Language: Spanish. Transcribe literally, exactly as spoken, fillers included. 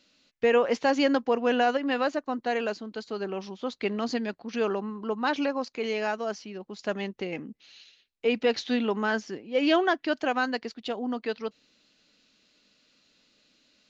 Pero estás yendo por buen lado y me vas a contar el asunto esto de los rusos, que no se me ocurrió. Lo, lo más lejos que he llegado ha sido justamente Apex Twin, lo más, y hay una que otra banda que escucha uno que otro